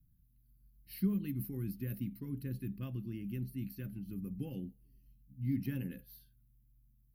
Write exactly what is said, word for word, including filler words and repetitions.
Shortly before his death, he protested publicly against the acceptance of the bull, Eugenitus.